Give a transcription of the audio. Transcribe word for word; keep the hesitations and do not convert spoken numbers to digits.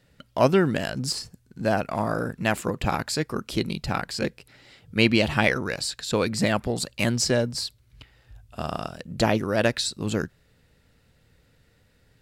other meds that are nephrotoxic or kidney toxic may be at higher risk. So examples, N SAIDs, uh, diuretics, those are